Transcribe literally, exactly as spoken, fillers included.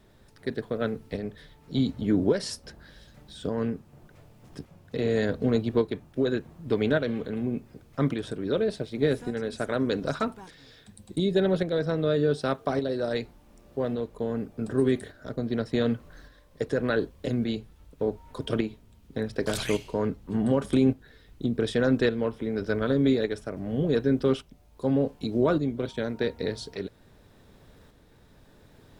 que te juegan en E U West. Son eh, un equipo que puede dominar en, en amplios servidores, así que tienen esa gran ventaja. Y tenemos encabezando a ellos a Pieliedie, jugando con Rubik. A continuación, Eternal Envy o Kotori, en este caso con Morphling. Impresionante el Morphling de Eternal Envy, hay que estar muy atentos, como igual de impresionante es el